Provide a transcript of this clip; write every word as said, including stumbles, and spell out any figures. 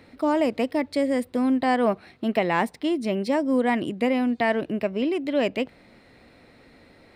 Call అయితే cut చేసేస్తూ ఉంటారు. ఇంకా లాస్ట్‌కి జంగ్‌జా, గూరాన్ ఇద్దరే ఉంటారు. ఇంకా వీళ్ళిద్దరూ అయితే